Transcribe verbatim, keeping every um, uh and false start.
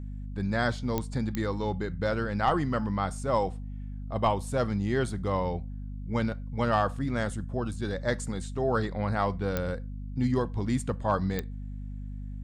The nationals tend to be a little bit better. And I remember myself about seven years ago when one of our freelance reporters did an excellent story on how the New York Police Department